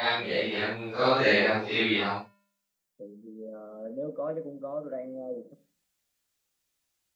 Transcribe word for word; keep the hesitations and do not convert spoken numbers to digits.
Ăn vậy thì anh có tiền ăn tiêu gì không? Thì uh, nếu có chứ cũng có, tôi đang uh,